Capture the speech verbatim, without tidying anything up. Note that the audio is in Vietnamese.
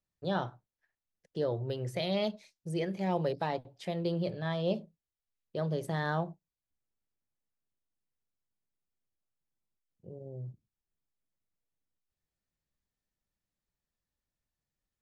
nhá. Kiểu mình sẽ diễn theo mấy bài trending hiện nay ấy. Thì ông thấy sao? Ừ.